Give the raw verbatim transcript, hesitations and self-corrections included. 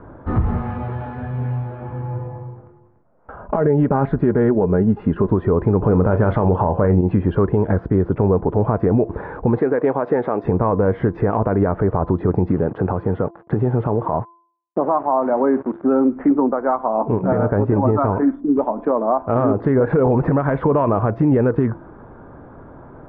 二零一八世界杯，我们一起说足球。听众朋友们，大家上午好，欢迎您继续收听 S B S 中文普通话节目。我们现在电话线上请到的是前澳大利亚非法足球经纪人陈涛先生。陈先生，上午好。早上好，两位主持人、听众，大家好。嗯，非常感谢您今天上午可以睡个好觉了啊。啊，这个是我们前面还说到呢哈，今年的这个。